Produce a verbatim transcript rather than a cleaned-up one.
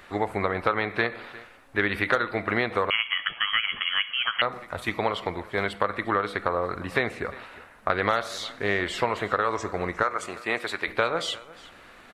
Ocupa fundamentalmente de verificar el cumplimiento, así como las conducciones particulares de cada licencia. Además, eh, son los encargados de comunicar las incidencias detectadas